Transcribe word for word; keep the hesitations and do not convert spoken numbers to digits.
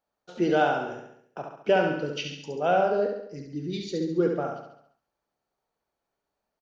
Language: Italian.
spirale a pianta circolare è divisa in due parti.